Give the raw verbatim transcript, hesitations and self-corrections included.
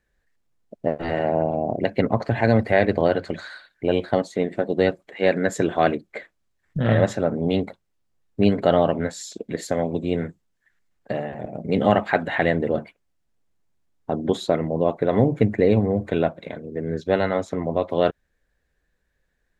آه لكن أكتر حاجة متهيألي اتغيرت في الخ- خلال الخمس سنين اللي فاتوا ديت هي الناس اللي حواليك. يعني امم. مثلا مين مين كان أقرب ناس لسه موجودين؟ آه مين أقرب حد حاليا دلوقتي؟ هتبص على الموضوع كده ممكن تلاقيهم، ممكن لأ. يعني بالنسبة لي أنا مثلا الموضوع اتغير